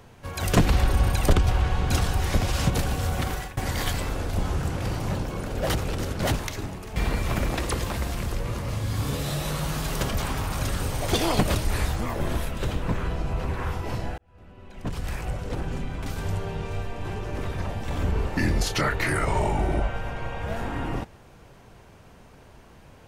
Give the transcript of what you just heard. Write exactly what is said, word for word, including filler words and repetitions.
Insta-kill.